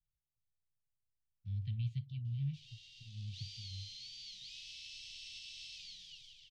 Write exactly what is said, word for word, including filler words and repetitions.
อ๋อแต่มีสกิลใช่ไหมมีสกิล